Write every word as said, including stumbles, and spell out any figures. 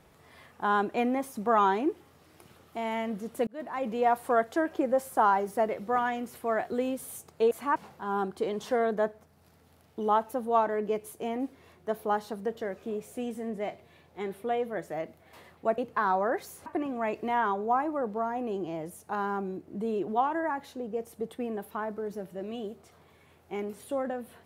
um, in this brine. And it's a good idea for a turkey this size that it brines for at least eight half um, to ensure that lots of water gets in the flesh of the turkey, seasons it, and flavors it. What eight hours happening right now, why we're brining is um, the water actually gets between the fibers of the meat and sort of